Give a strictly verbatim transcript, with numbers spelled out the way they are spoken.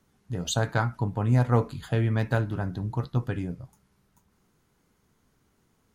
De Osaka componía rock y heavy metal durante un corto período.